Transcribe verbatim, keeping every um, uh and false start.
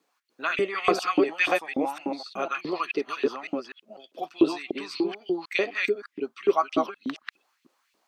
L'amélioration des performances a toujours été présente pour proposer les jours quelques de plus rapides